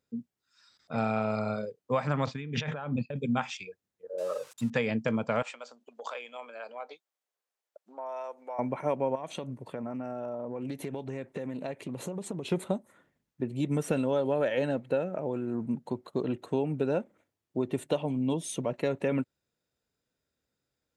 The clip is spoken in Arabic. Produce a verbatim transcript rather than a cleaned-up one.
آه واحنا المصريين بشكل عام بنحب المحشي يعني. آه انت يعني انت ما تعرفش مثلا تطبخ اي نوع من الانواع دي؟ ما ما بح- ما بعرفش اطبخ يعني. انا والدتي برضه هي بتعمل اكل، بس انا بس بشوفها بتجيب مثلا اللي هو ورق عنب ده او الك- الكرنب ده، وتفتحه من النص وبعد كده تعمل